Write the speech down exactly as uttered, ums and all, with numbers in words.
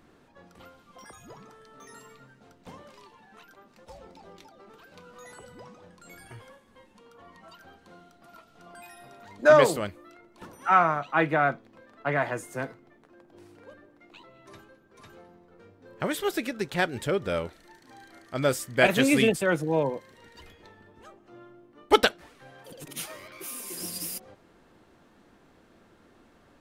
No! You missed one. Ah, uh, I got, I got hesitant. How are we supposed to get the Captain Toad though? Unless that I just think leads. There's a little. What the?